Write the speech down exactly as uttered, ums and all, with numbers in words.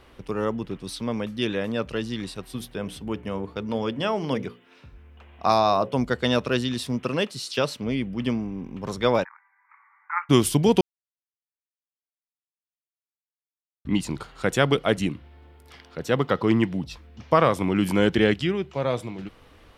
которые работают в эс эм эм-отделе, они отразились отсутствием субботнего выходного дня у многих. А о том, как они отразились в интернете, сейчас мы будем разговаривать. В субботу митинг, хотя бы один, хотя бы какой-нибудь. По-разному люди на это реагируют, по-разному.